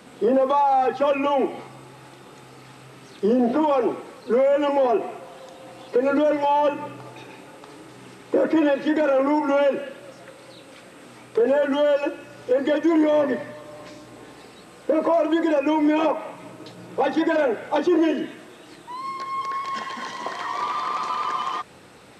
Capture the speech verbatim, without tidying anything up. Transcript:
Inaba Cholung, Intuan, Luel, can you learn all? You can't figure a room well. Can you well and get you young? You call me a loom now. What you got? I should mean.